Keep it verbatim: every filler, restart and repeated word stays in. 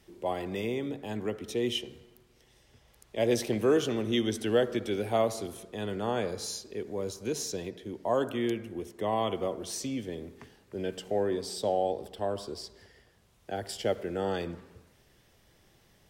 by name and reputation. At his conversion, when he was directed to the house of Ananias, it was this saint who argued with God about receiving the notorious Saul of Tarsus. Acts chapter nine.